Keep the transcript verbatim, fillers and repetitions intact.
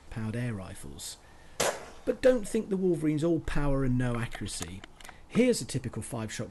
powered air rifles. But don't think the Wolverine's all power and no accuracy. Here's a typical five shot